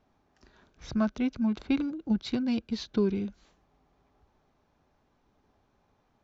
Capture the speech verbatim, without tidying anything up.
смотреть мультфильм утиные истории